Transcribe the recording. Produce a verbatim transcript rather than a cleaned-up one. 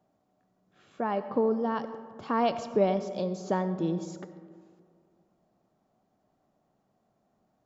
Frisolac, Thai Express and Sandisk